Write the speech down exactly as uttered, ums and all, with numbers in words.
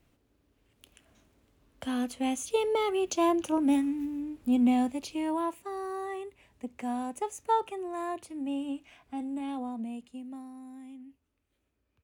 God rest ye merry gentlemen, you know that you are fine. The gods have spoken loud to me, and now I'll make you mine.